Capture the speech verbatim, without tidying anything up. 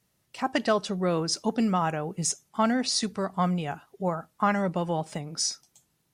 Kappa Delta Rho's open motto is "Honor Super Omnia", or "Honor above all things".